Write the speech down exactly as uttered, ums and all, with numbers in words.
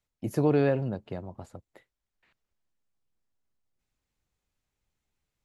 いつ頃やるんだっけ、山笠って。